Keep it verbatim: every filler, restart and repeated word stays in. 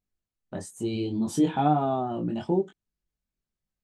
بس نصيحة من أخوك